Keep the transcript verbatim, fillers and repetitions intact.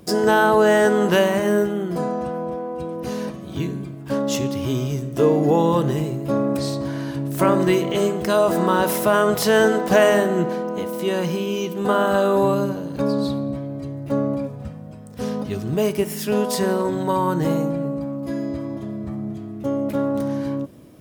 Now and then you should heed the warnings from the ink of my fountain pen. If you heed my words, you'll make it through till morning.